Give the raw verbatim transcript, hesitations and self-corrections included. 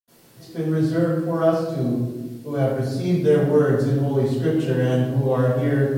It's been reserved for us to, who have received their words in Holy Scripture and who are here